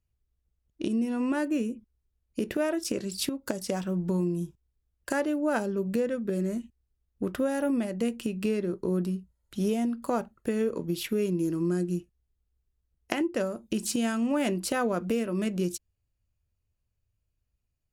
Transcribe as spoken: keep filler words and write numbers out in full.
I nino magi itwero cito icuk ka cato bongi kadi war lugedo bene otwero medde ki gedo odi pien kot pe obicwe i nino magi. Ento i ceng angwen ca wabiro me dyeci